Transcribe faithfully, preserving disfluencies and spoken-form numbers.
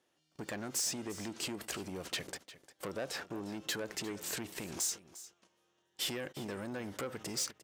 We cannot see the blue cube through the object. For that, we will need to activate three things. Here in the rendering properties,